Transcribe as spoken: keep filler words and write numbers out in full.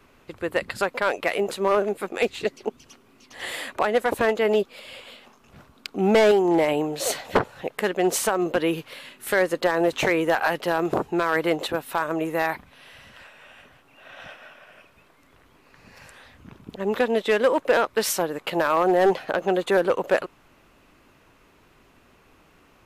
with it because I can't get into my information. But I never found any main names. It could have been somebody further down the tree that had um, married into a family there. I'm going to do a little bit up this side of the canal, and then I'm going to do a little bit